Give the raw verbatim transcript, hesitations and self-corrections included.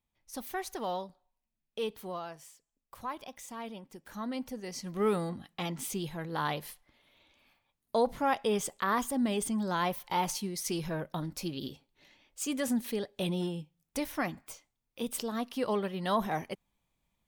So first of all, it was quite exciting to come into this room and see her live. Oprah is as amazing live as you see her on T V. She doesn't feel any different. It's like you already know her.